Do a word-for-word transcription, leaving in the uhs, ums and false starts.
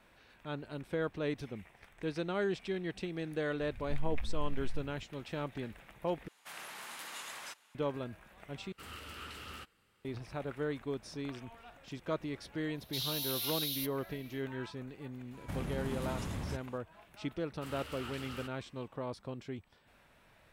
and, and fair play to them. There's an Irish junior team in there led by Hope Saunders, the national champion. Hope Dublin, and she has had a very good season. She's got the experience behind her of running the European Juniors in, in Bulgaria last December. She built on that by winning the national cross country.